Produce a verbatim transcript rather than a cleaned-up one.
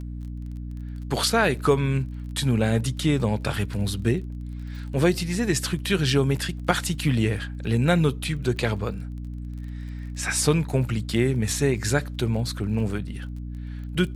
Pour ça, et comme tu nous l'as indiqué dans ta réponse B, on va utiliser des structures géométriques particulières, les nanotubes de carbone. Ça sonne compliqué, mais c'est exactement ce que le nom veut dire. De